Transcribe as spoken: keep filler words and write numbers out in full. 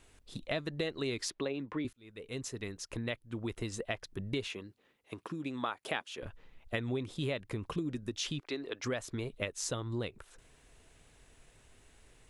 He evidently explained briefly the incidents connected with his expedition, including my capture, and when he had concluded, the chieftain addressed me at some length.